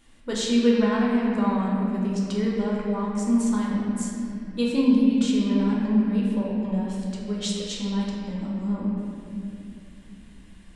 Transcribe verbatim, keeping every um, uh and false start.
But she would rather have gone over these dear-loved walks in silence, if indeed she were not ungrateful enough to wish that she might have been alone.